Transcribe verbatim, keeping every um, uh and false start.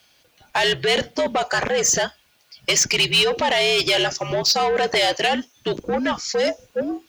Alberto Vacarezza escribió para ella la famosa obra teatral "Tu cuna fue un